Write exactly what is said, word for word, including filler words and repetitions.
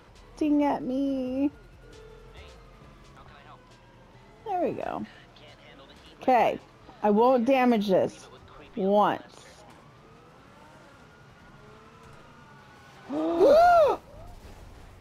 Ding at me. There we go. Okay. I won't damage this. Once.